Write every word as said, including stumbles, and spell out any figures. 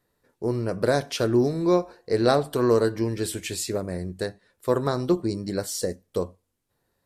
Un braccia lungo e l'altro lo raggiunge successivamente, formando quindi l'assetto.